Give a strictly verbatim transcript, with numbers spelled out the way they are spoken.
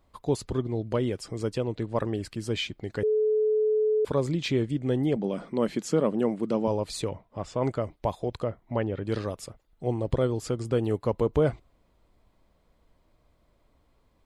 Легко спрыгнул боец, затянутый в армейский защитный костюм. Различия видно не было, но офицера в нем выдавало все: осанка, походка, манера держаться. Он направился к зданию ка пэ пэ,